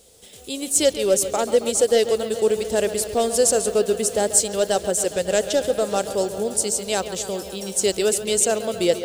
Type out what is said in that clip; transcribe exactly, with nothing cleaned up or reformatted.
ინიციატივას პანდემიისა და ეკონომიკური ვითარების ფონზე საზოგადოების დაცინვა დაფასებენ, რაც შეეხება მმართველ გუნდს, ისინი აღნიშნულ ინიციატივას მიესალმებიან.